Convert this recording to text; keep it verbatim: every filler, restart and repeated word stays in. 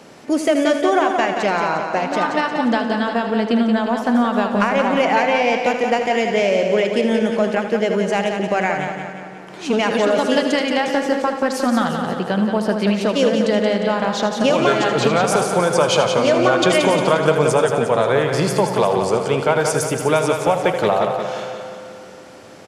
Cu semnătura pe acea... Pe acea. Nu avea cum, dacă nu avea buletinul dumneavoastră, nu avea cum. Are, bule, are toate datele de buletin în contractul de vânzare-cumpărare. Și mi-a folosit... Știu că plângerile astea se fac personal, adică nu poți să trimiți o plângere doar așa și așa. Deci, dumneavoastră spuneți așa, că în acest contract de vânzare-cumpărare există o clauză prin care se stipulează foarte clar